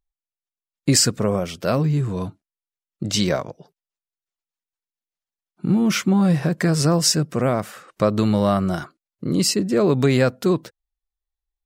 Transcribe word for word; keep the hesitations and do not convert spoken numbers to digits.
И сопровождал его дьявол. «Муж мой оказался прав», — подумала она. «Не сидела бы я тут».